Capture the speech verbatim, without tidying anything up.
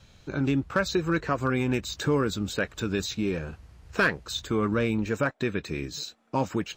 and impressive recovery in its tourism sector this year, thanks to a range of activities, of which